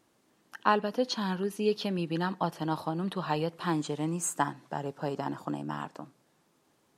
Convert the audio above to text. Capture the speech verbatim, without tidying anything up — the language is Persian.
البته چند روزیه که میبینم آتنا خانم تو حیاط پنجره نیستن برای پاییدن خونه مردم.